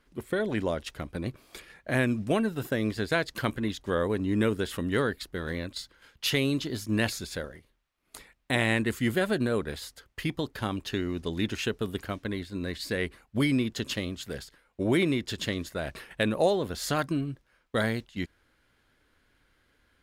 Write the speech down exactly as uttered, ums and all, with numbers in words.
a fairly large company. And one of the things is as companies grow, and you know this from your experience, change is necessary. And if you've ever noticed, people come to the leadership of the companies and they say, we need to change this. We need to change that. And all of a sudden, right, you